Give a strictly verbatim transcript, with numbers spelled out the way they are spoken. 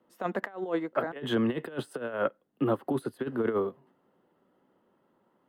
Там такая логика. Опять же, мне кажется, на вкус и цвет, говорю